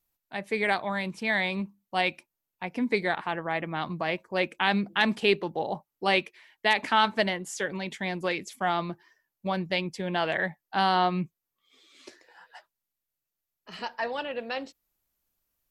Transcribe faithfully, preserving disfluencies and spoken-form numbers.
I figured out orienteering. Like, I can figure out how to ride a mountain bike. Like, I'm, I'm capable. Like, that confidence certainly translates from one thing to another. Um, I wanted to mention